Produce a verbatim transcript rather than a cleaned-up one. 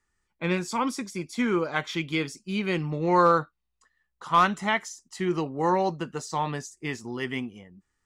And then Psalm sixty-two actually gives even more context to the world that the psalmist is living in.